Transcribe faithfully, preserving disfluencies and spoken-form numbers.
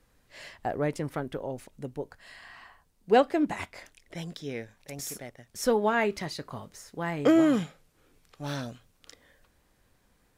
uh, right in front of the book. Welcome back. Thank you. Thank you, Betha. So why Tasha Cobbs? Why? Mm. why? Wow.